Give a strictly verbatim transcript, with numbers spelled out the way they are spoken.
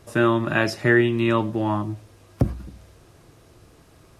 film as Harry Neal Baum.